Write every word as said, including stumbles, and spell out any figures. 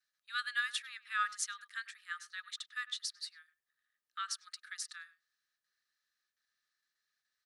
You are the notary empowered to sell the country house that I wish to purchase, monsieur. Asked Monte Cristo.